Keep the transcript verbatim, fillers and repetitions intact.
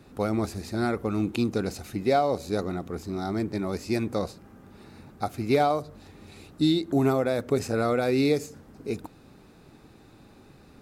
podemos sesionar con un quinto de los afiliados, o sea, con aproximadamente novecientos afiliados, y una hora después, a la hora diez, eh,